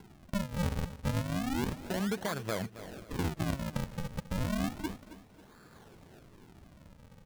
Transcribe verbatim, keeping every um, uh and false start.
Pão de carvão.